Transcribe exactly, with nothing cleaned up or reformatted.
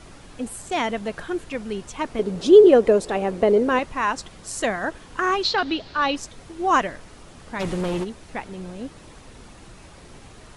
Instead of the comfortably tepid, genial ghost I have been in my past, sir, I shall be iced water, cried the lady, threateningly.